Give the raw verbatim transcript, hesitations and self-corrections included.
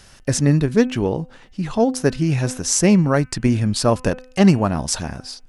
As an individual, he holds that he has the same right to be himself that anyone else has.